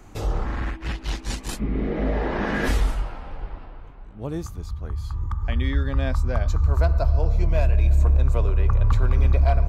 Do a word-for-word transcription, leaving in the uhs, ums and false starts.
What is this place? I knew you were going to ask that. To prevent the whole humanity from involuting and turning into animals.